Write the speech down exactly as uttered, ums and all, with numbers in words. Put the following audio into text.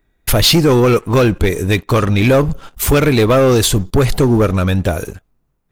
fallido gol- golpe de Kornilov fue relevado de su puesto gubernamental.